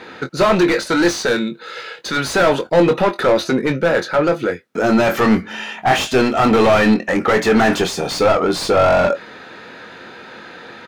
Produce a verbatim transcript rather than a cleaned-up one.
Xander gets to listen to themselves on the podcast and in bed. How lovely. And they're from Ashton Underline in Greater Manchester. So that was... Uh